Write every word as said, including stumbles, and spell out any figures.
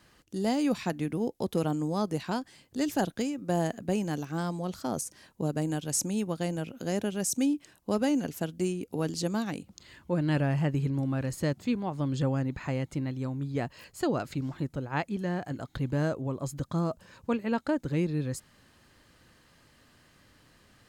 لا يحدد أطراً واضحة للفرق بين العام والخاص، وبين الرسمي وغير الرسمي، وبين الفردي والجماعي. ونرى هذه الممارسات في معظم جوانب حياتنا اليومية، سواء في محيط العائلة، الأقرباء والأصدقاء، والعلاقات غير الرسمية.